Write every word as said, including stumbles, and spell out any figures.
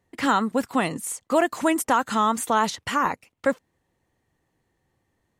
come with Quince. Go to quince.com slash pack for